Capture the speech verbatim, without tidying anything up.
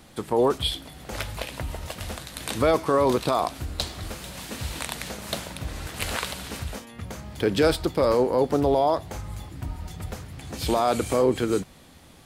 supports, Velcro the top. To adjust the pole, open the lock, slide the pole to the